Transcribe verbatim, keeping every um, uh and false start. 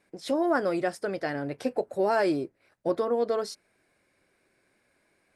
昭和のイラストみたいなので、結構怖い、おどろおどろし